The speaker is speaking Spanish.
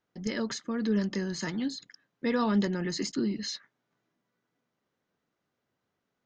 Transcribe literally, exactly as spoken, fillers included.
de Oxford durante dos años, pero abandonó los estudios.